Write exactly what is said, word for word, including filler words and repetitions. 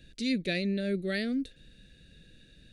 Do you gain no ground?